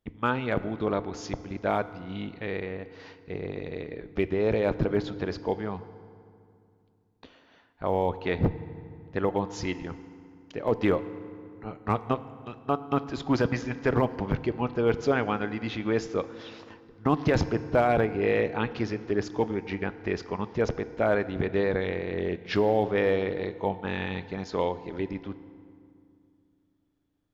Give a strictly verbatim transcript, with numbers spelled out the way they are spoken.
mai avuto la possibilità di eh, eh, vedere attraverso un telescopio? Ok, te lo consiglio. Te- Oddio, no, no, no, no, no, non ti- scusa, mi interrompo perché molte persone quando gli dici questo, non ti aspettare che, anche se il telescopio è gigantesco, non ti aspettare di vedere Giove come, che ne so, che vedi tu